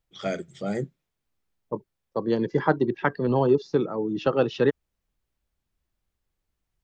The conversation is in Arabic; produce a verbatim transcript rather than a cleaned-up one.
الخارجي، فاهم؟ طب طب يعني في حد بيتحكم ان هو يفصل او يشغل الشريحه؟